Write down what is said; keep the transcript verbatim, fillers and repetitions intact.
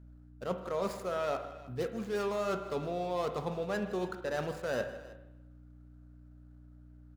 Rob Cross využil tomu, toho momentu, kterému se